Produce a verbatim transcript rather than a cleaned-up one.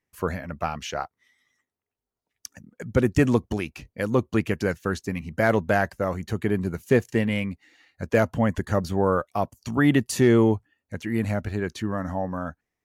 for hitting a bomb shot. But it did look bleak. It looked bleak after that first inning. He battled back, though. He took it into the fifth inning. At that point, the Cubs were up three to two after Ian Happ hit a two-run homer.